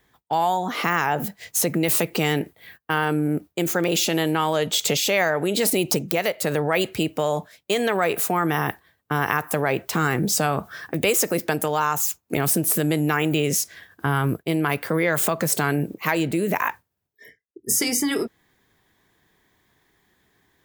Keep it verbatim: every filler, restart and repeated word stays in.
all have significant um, information and knowledge to share. We just need to get it to the right people in the right format uh, at the right time. So I've basically spent the last, you know, since the mid nineties um, in my career focused on how you do that. So you said it